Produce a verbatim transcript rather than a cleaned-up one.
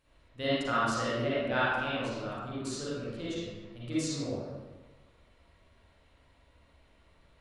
Then Tom said he hadn't got candles enough, he would slip in the kitchen and get some more.